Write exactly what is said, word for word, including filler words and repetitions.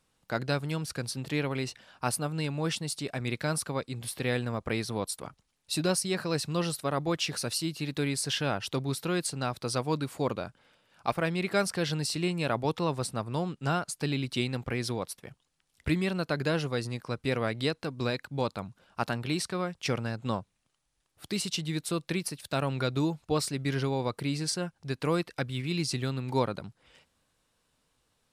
когда в нем сконцентрировались основные мощности американского индустриального производства. Сюда съехалось множество рабочих со всей территории США, чтобы устроиться на автозаводы Форда. Афроамериканское же население работало в основном на сталелитейном производстве. Примерно тогда же возникла первая гетто Black Bottom, от английского «черное дно». В тысяча девятьсот тридцать втором году, после биржевого кризиса, Детройт объявили зеленым городом.